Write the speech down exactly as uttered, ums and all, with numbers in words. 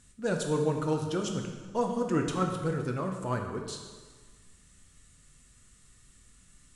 That's what one calls judgment, a hundred times better than our fine wits.